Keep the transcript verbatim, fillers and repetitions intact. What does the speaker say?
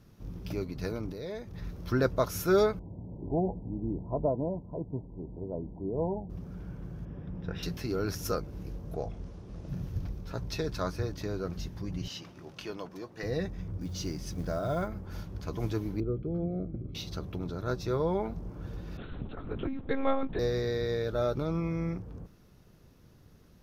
기억이 되는데, 블랙박스 그리고 유리 하단에 하이패스 들어가 있고요. 자, 시트 열선 있고, 차체 자세 제어 장치 브이디씨, 요 기어 노브 옆에 위치해 있습니다. 자동 접이 미러도 역시 작동 잘 하죠. 자, 그래도 육백만 원대라는